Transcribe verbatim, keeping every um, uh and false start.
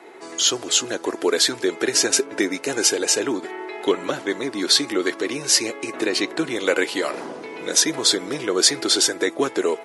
Somos una corporación de empresas dedicadas a la salud, con más de medio siglo de experiencia y trayectoria en la región. Nacimos en mil novecientos sesenta y cuatro